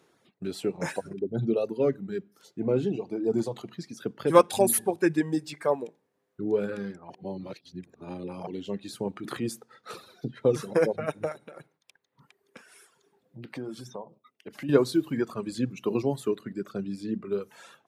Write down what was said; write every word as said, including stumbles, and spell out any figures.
Bien sûr, hein, pas dans le domaine de la drogue, mais imagine, genre, il y a des entreprises qui seraient Tu prêtes vas à payer. transporter des médicaments. Ouais, alors moi, Marc, je dis, voilà, alors les gens qui sont un peu tristes, tu vois, c'est encore mieux. Donc, euh, c'est ça. Et puis, il y a aussi le truc d'être invisible. Je te rejoins sur le truc d'être invisible.